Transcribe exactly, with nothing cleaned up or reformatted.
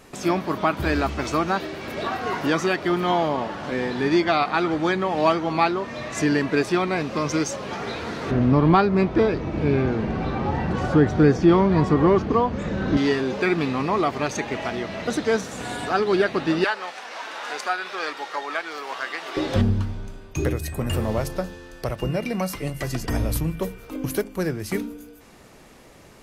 Por parte de la persona, ya sea que uno eh, le diga algo bueno o algo malo, si le impresiona, entonces eh, normalmente eh, su expresión en su rostro y el término, ¿no? La frase que parió. Parece que es algo ya cotidiano, está dentro del vocabulario del oaxaqueño. Pero si con eso no basta, para ponerle más énfasis al asunto, usted puede decir